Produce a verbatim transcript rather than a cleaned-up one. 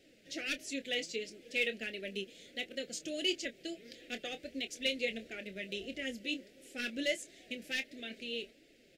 Charts utilise చేయడం కానివ్వండి, లేకపోతే ఒక స్టోరీ చెప్తూ ఆ టాపిక్ని ఎక్స్ప్లెయిన్ చేయడం కానివ్వండి, it has been fabulous. In fact మనకి